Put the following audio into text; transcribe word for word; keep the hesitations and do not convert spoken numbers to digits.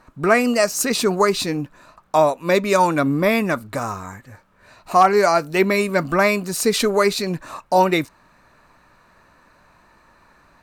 blame that situation uh, maybe on the man of God. Hallelujah. They may even blame the situation on their